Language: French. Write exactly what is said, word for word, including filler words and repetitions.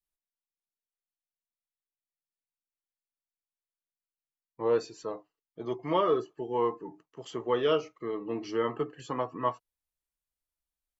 Ouais, c'est ça. Et donc moi, euh, pour, euh, pour, pour ce voyage, que donc je vais un peu plus en Af-